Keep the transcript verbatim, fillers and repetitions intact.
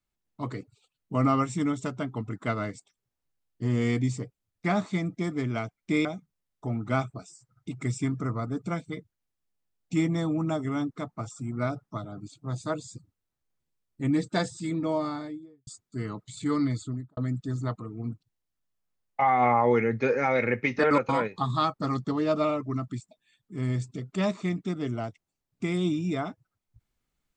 Ok, bueno, a ver si no está tan complicada esta. Eh, dice, ¿qué agente de la T E A con gafas y que siempre va de traje tiene una gran capacidad para disfrazarse? En esta sí no hay este, opciones, únicamente es la pregunta. Ah, bueno, entonces, a ver, repítemelo Pero, otra vez. ajá, pero te voy a dar alguna pista. Este, ¿qué agente de la T I A